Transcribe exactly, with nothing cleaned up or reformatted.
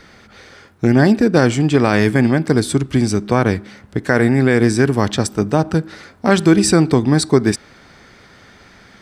Înainte de a ajunge la evenimentele surprinzătoare pe care ni le rezervă această dată, aș dori să întocmesc o descriere